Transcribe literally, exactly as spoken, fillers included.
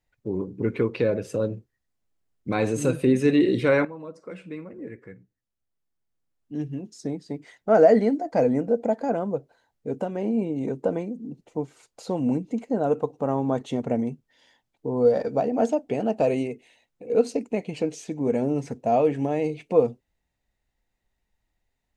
pro, pro que eu quero, sabe? Mas essa Uhum, Phaser ele já é uma moto que eu acho bem maneira, cara. uhum, sim, sim. Não, ela é linda, cara, linda pra caramba. Eu também, eu também tipo, sou muito inclinado pra comprar uma motinha pra mim. Pô, é, vale mais a pena, cara. E eu sei que tem a questão de segurança e tal, mas, pô,